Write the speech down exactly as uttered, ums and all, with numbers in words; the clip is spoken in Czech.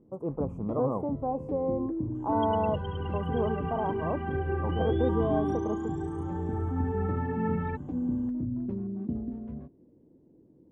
First impression, First impression, uh, použiju on vypadá hot, okay. Protože se trošku